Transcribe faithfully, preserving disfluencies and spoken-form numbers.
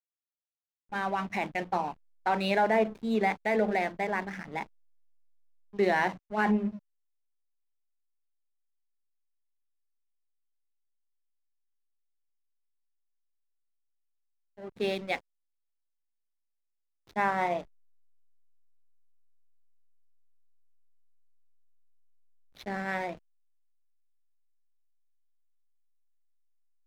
มาวางแผนกันต่อตอนนี้เราได้ที่และได้โรงแรมได้ร้านอาหารแล้วเหลือวันโอเคเนี่ยใช่ใช่